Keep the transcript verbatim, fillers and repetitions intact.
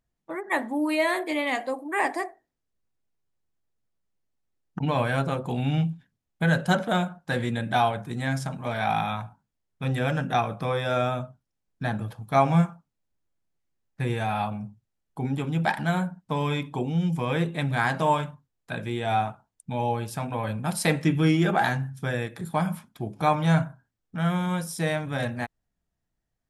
Nó rất là vui á, cho nên là tôi cũng rất là thích. Đúng rồi á, tôi cũng rất là thích á, tại vì lần đầu thì nha, xong rồi à, tôi nhớ lần đầu tôi ờ, làm đồ thủ công á, thì à, cũng giống như bạn á, tôi cũng với em gái tôi, tại vì à, ngồi xong rồi nó xem tivi á bạn, về cái khóa học thủ công nha, nó xem về